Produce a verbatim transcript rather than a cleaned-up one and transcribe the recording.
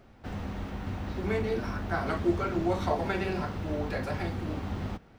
กูไม่ได้รักอะแล้วกูก็รู้ว่าเขาก็ไม่ได้รักกูแต่จะให้กู